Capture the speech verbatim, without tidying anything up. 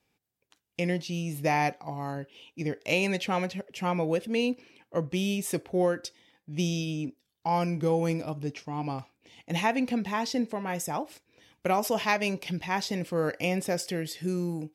energies that are either A, in the trauma trauma with me, or B, support the ongoing of the trauma. And having compassion for myself, but also having compassion for ancestors who